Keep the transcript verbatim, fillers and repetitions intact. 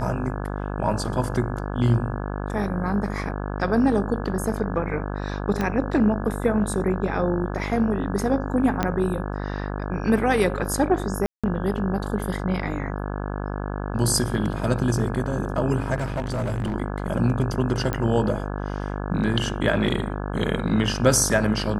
عنك وعن ثقافتك ليهم. فعلا عندك حق. طب أنا لو كنت بسافر برا وتعرضت لموقف فيه عنصرية أو تحامل بسبب كوني عربية، من رأيك أتصرف إزاي من غير ما أدخل في خناقة يعني؟ بص، في الحالات اللي زي كده أول حاجة حافظ على هدوئك. يعني ممكن ترد بشكل واضح، مش يعني مش بس يعني مش